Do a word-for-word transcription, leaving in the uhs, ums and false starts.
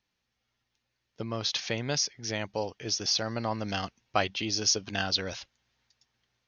The most famous example is the Sermon on the Mount by Jesus of Nazareth.